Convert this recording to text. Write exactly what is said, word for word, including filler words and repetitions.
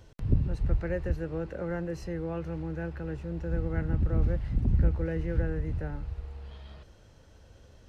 Les paperetes de vot hauran de ser iguals al model que la Junta de Govern aprove i que el Col·legi haurà d'editar.